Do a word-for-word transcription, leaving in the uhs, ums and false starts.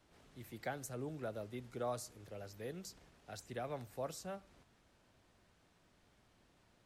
i ficant-se l'ungla del dit gros entre les dents, estirava amb força